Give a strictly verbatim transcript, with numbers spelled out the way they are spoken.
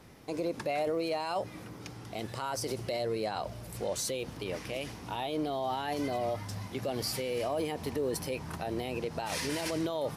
Negative battery out and positive battery out for safety, okay? I know, I know you're gonna say all you have to do is take a negative out. You never know.